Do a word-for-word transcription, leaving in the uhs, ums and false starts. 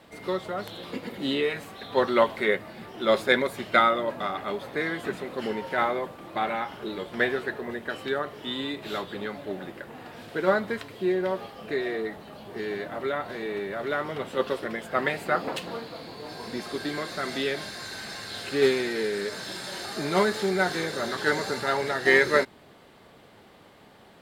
Cosas, y es por lo que los hemos citado a, a ustedes. Es un comunicado para los medios de comunicación y la opinión pública. Pero antes quiero que eh, habla, eh, hablamos nosotros en esta mesa, discutimos también que no es una guerra, no queremos entrar a una guerra.